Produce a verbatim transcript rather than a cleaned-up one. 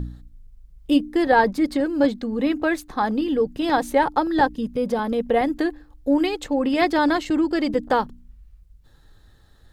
इक राज्य च मजदूरें पर स्थानी लोकें आसेआ हमला कीते जाने परैंत्त उ'नें छोड़ियै जाना शुरू करी दित्ता।